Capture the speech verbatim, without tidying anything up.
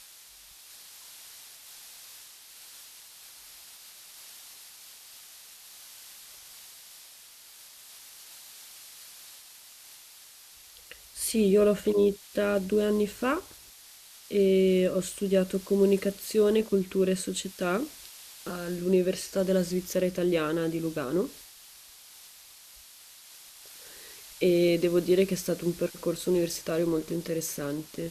Sì, io l'ho finita due anni fa e ho studiato comunicazione, cultura e società all'Università della Svizzera Italiana di Lugano e devo dire che è stato un percorso universitario molto interessante.